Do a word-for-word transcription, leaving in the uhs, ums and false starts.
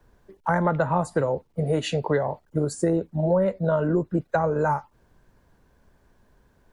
I am at the hospital in Haitian Creole. You say, moi nan l'hôpital là.